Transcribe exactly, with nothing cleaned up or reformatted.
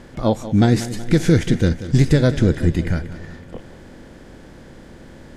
auch meist gefürchteter Literaturkritiker.